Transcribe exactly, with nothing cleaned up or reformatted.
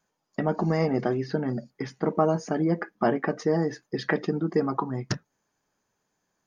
Emakumeen eta gizonen estropada sariak parekatzea eskatzen dute emakumeek.